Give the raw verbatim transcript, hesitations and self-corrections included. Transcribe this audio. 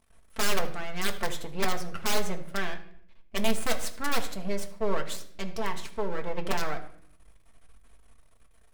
followed by an outburst of yells and cries in front, and he set spurs to his horse and dashed forward at a gallop.